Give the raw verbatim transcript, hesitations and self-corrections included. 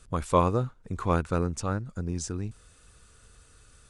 My father? Inquired Valentine uneasily.